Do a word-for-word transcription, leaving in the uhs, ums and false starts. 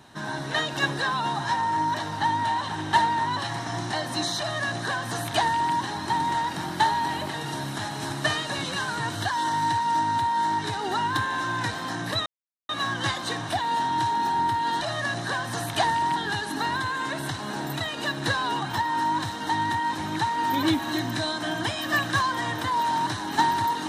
You're gonna